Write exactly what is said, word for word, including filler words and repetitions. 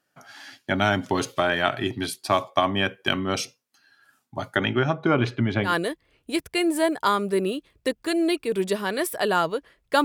ja näin poispäin, ja ihmiset saattaa miettiä myös vaikka niin kuin ihan työllistymisen. Yith kany zan amdani te kynnik rujahanas alav